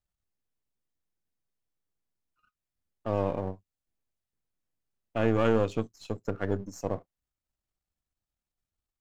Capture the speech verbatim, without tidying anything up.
اه اه. ايوه ايوه، شفت شفت الحاجات دي الصراحه.